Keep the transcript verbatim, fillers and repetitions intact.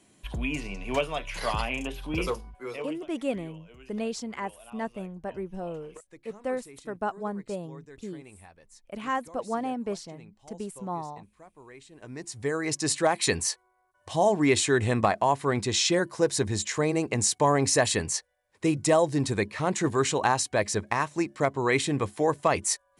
squeezing. He wasn't like trying to squeeze. It was a, it was In the like beginning, the nation asks nothing like, but repose. It thirsts for but one thing, peace. It has but one ambition, to be small. In preparation amidst various distractions, Paul reassured him by offering to share clips of his training and sparring sessions. They delved into the controversial aspects of athlete preparation before fights,